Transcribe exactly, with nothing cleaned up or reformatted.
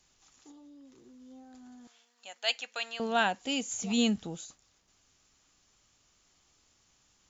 Я так и поняла, ты свинтус.